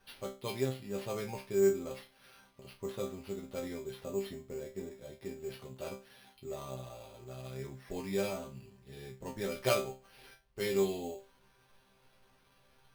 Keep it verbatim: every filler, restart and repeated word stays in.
satisfactorias, y ya sabemos que las respuestas de un secretario de Estado siempre hay que, hay que descontar la, la euforia eh, propia del cargo, pero